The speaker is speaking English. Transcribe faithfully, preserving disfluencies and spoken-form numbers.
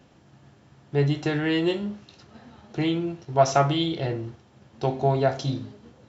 Mediterranean Penne Wasabi and Takoyaki